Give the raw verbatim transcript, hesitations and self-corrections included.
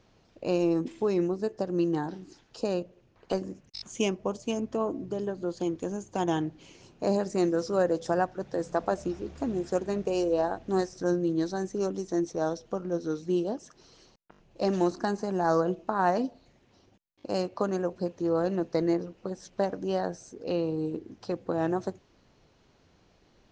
eh, pudimos determinar que el cien por ciento de los docentes estarán ejerciendo su derecho a la protesta pacífica. En ese orden de idea, nuestros niños han sido licenciados por los dos días. Hemos cancelado el P A E eh, con el objetivo de no tener pues pérdidas eh, que puedan afectar